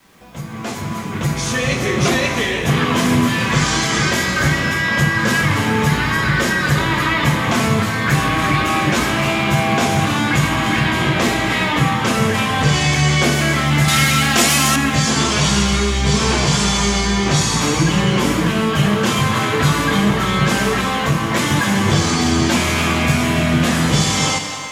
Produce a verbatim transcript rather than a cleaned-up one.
Shake it, shake it.